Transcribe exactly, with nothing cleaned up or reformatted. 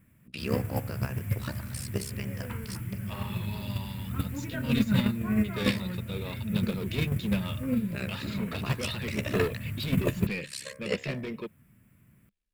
美容効果がある。お肌がスベスベになるんですって。ああ、夏木マリさんみたいな方が、なんか元気な、うん、あの方が入るといいですね。なんか宣伝こ